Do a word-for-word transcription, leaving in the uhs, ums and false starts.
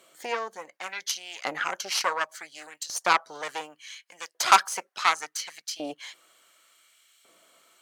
field and energy and how to show up for you and to stop living in the toxic positivity